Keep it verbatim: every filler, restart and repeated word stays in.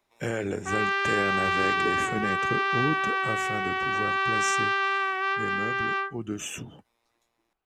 Elles alternent avec les fenêtres hautes afin de pouvoir placer des meubles au-dessous.